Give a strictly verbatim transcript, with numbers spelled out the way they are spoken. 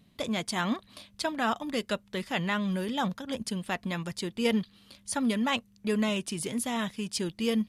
tại Nhà Trắng, trong đó ông đề cập tới khả năng nới lỏng các lệnh trừng phạt nhằm vào Triều Tiên, song nhấn mạnh điều này chỉ diễn ra khi Triều Tiên